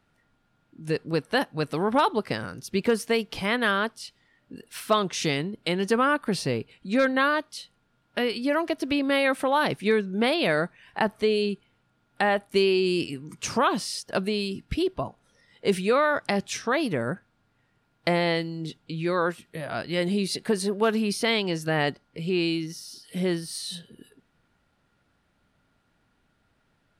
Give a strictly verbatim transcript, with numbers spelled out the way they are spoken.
the, with the, with the Republicans, because they cannot function in a democracy. You're not, uh, you don't get to be mayor for life. You're mayor at the, at the trust of the people. If you're a traitor and you're, uh, and he's, because what he's saying is that he's, his,